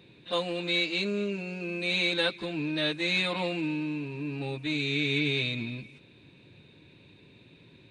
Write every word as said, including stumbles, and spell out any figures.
قوم إني لكم نذير مبين